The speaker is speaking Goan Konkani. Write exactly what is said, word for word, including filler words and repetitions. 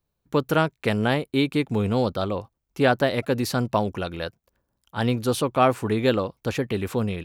पत्रांक केन्नाय एक एक म्हयनो वतालो, तीं आतां एका दिसांत पावूंक लागल्यांत. आनीक जसो काळ फुडें गेलो, तशे टेलिफोन येयले.